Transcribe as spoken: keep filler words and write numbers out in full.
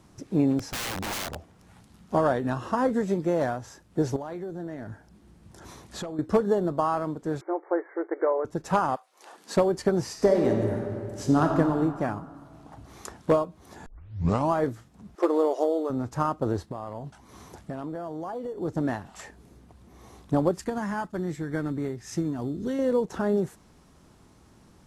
inside the bottle. All right, now hydrogen gas is lighter than air. So we put it in the bottom, but there's no place for it to go at the top. So it's going to stay in there. It's not going to leak out. Well, now I've put a little hole in the top of this bottle, and I'm going to light it with a match. Now what's going to happen is you're going to be seeing a little tiny